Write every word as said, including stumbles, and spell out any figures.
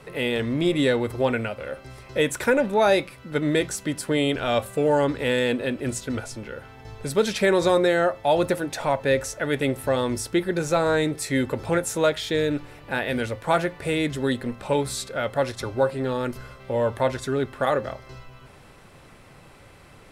and media with one another. It's kind of like the mix between a forum and an instant messenger. There's a bunch of channels on there, all with different topics, everything from speaker design to component selection, uh, and there's a project page where you can post uh, projects you're working on or projects you're really proud about.